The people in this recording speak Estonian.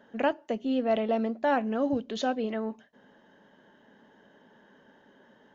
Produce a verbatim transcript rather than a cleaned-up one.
Rattakiiver elementaarne ohutusabinõu.